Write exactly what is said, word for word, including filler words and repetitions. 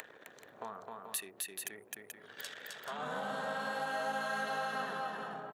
One, one, two, two, three, three, three. Ah.